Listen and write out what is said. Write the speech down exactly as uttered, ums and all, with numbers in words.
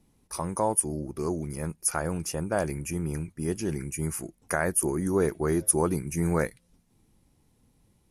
唐高祖武德五年，采用前代领军名别置领军府，改左御卫为左领军卫。